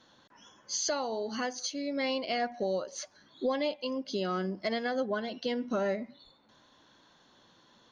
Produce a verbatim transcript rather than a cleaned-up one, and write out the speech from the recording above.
Seoul has two main airports, one at Incheon and another one at Gimpo.